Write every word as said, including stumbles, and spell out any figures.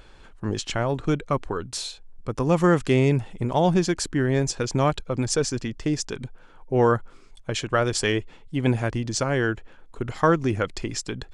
from his childhood upwards. But the lover of gain, in all his experience, has not of necessity tasted, or, I should rather say, even had he desired, could hardly have tasted,